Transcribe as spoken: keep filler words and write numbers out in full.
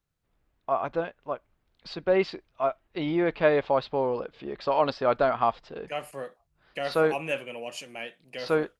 I, I don't like. So basically, are you okay if I spoil it for you? Because honestly, I don't have to. Go for it. Go so, for it. I'm never gonna watch it, mate. Go so, for it.